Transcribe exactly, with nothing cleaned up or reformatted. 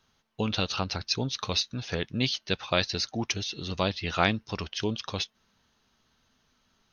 Unter Transaktionskosten fällt nicht der Preis des Gutes, soweit die reinen Produktionskosten